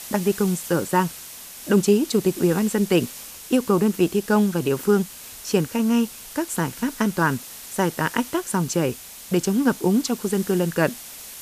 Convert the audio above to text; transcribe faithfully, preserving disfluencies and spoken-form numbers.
đang thi công dở dang. Đồng chí Chủ tịch Ủy ban nhân dân tỉnh yêu cầu đơn vị thi công và địa phương triển khai ngay các giải pháp an toàn, giải tỏa ách tắc dòng chảy để chống ngập úng cho khu dân cư lân cận.